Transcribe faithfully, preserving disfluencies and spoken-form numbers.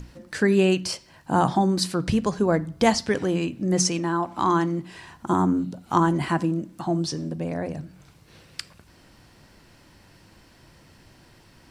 create uh, homes for people who are desperately missing out on um, on having homes in the Bay Area.